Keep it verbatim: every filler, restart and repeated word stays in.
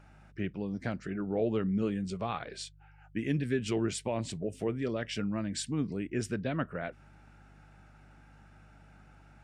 people in the country to roll their millions of eyes. The individual responsible for the election running smoothly is the Democrat